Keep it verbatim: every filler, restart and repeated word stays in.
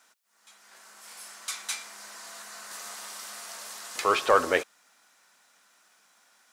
First started making